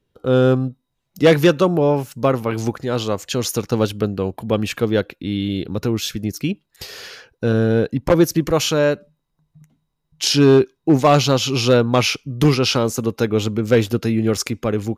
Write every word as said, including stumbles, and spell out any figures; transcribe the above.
Jak wiadomo, w barwach włókniarza wciąż startować będą Kuba Miśkowiak i Mateusz Świdnicki. I powiedz mi proszę, czy uważasz, że masz duże szanse do tego, żeby wejść do tej juniorskiej pary